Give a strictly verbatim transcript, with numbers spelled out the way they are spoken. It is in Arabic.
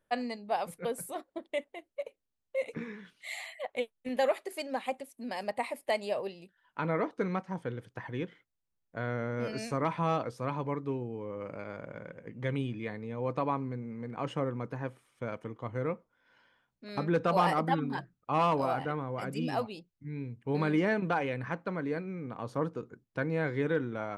فنن بقى في قصة. انت رحت فين محاتف متاحف تانية؟ قولي. انا رحت المتحف اللي في التحرير. أه امم. الصراحة الصراحة برضو أه جميل يعني. هو طبعا من من أشهر المتاحف في القاهرة. امم. قبل طبعا قبل الم... واقدمها. اه هو وأقدمها قديم وقديم. قوي. مم. امم. ومليان بقى يعني، حتى مليان آثار ت- تانية غير